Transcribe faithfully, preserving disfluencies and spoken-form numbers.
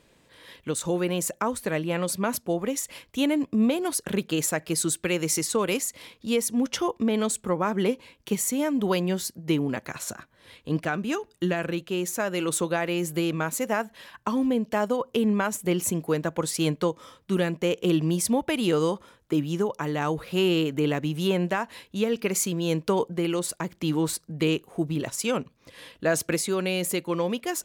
Los jóvenes australianos más pobres tienen menos riqueza que sus predecesores y es mucho menos probable que sean dueños de una casa. En cambio, la riqueza de los hogares de más edad ha aumentado en más del cincuenta por ciento durante el mismo periodo debido al auge de la vivienda y al crecimiento de los activos de jubilación. Las presiones económicas